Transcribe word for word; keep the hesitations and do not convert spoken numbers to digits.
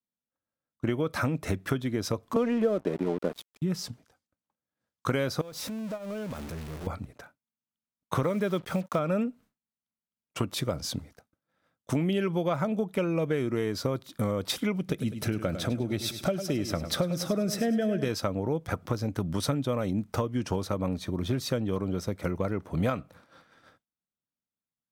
그리고 당 대표직에서 끌려 내려오다시피 했습니다. 그래서 신당을 만들려고 합니다. 그런데도 평가는 좋지가 않습니다. 국민일보가 한국갤럽에 의뢰해서 칠 일부터 이틀간 전국의 십팔 세 이상 천삼십삼 명을 대상으로 백 퍼센트 무선 전화 인터뷰 조사 방식으로 실시한 여론조사 결과를 보면